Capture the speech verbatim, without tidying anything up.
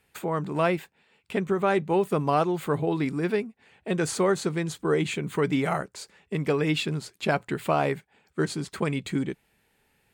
Formed life can provide both a model for holy living and a source of inspiration for the arts in Galatians chapter five, verses twenty-two to